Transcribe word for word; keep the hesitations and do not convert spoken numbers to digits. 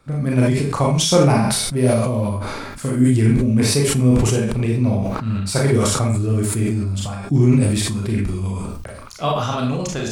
Men når vi kan komme så langt ved at forøge hjælpebrugen med seks hundrede procent på nitten år, mm. så kan vi også komme videre ved frivillighedens vej, uden at vi skal ud og dele bøder. Og har man nogen